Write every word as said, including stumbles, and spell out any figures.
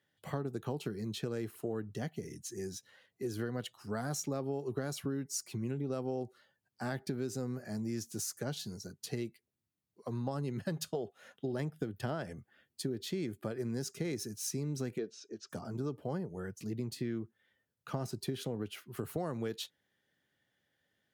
part of the culture in Chile for decades is is very much grass level, grassroots, community level activism, and these discussions that take a monumental length of time to achieve. But in this case, it seems like it's it's gotten to the point where it's leading to constitutional reform, which